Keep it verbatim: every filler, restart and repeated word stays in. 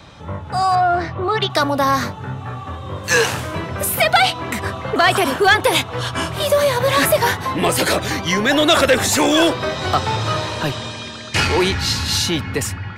ーん、無理かもだ。先輩、バイタル不安定。ひどい油汗が。まさか夢の中で負傷を。あ、はい、おいしいです。